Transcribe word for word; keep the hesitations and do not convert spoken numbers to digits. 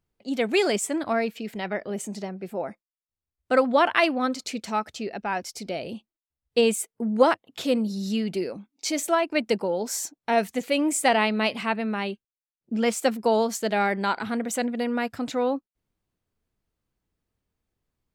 either re-listen or if you've never listened to them before. But what I want to talk to you about today is what can you do? Just like with the goals, of the things that I might have in my list of goals that are not one hundred percent within my control.